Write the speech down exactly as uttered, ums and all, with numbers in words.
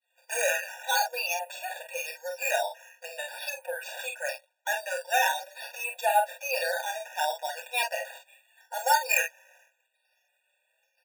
with hotly anticipated reveal in the super-secret underground Steve Jobs Theater on its California campus. Among your